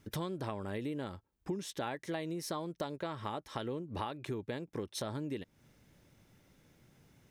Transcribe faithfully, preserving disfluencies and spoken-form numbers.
Marathon धांवडायली ना, पूण start लायनी सावन तांकां हात हालोवन भाग घेवप्यांक प्रोत्साहन दिलें.